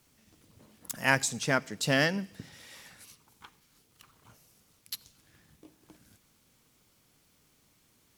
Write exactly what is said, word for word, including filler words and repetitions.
Acts in chapter ten.